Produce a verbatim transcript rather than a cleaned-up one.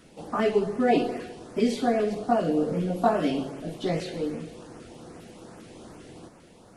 I will break Israel's bow in the valley of Jezreel.